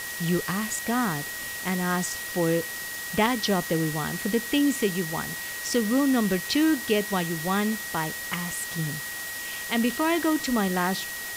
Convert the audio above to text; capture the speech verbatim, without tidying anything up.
You ask God and ask for that job that we want, for the things that you want. So rule number two, get what you want by asking. And before I go to my last